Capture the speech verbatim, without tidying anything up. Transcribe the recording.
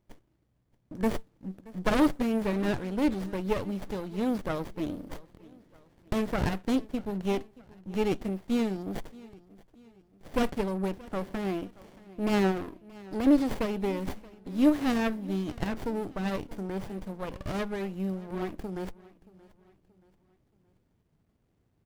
this, those things are not religious, but yet we still use those things. And so I think people get get it confused, secular with profane. Now, let me just say this. You have the absolute right to listen to whatever you want to listen